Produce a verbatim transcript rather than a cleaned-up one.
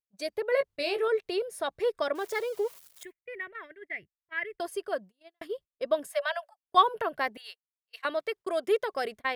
ଯେତେବେଳେ pay-roll team ସଫେଇ କର୍ମଚାରୀଙ୍କୁ ଚୁକ୍ତିନାମା ଅନୁଯାୟୀ ପାରିତୋଷିକ ଦିଏ ନାହିଁ ଏବଂ ସେମାନଙ୍କୁ କମ୍ ଟଙ୍କା ଦିଏ, ଏହା ମୋତେ କ୍ରୋଧିତ କରିଥାଏ।